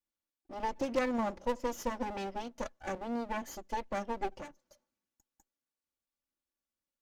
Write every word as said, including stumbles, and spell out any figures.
Il est également professeur émérite à l'Université Paris-Descartes.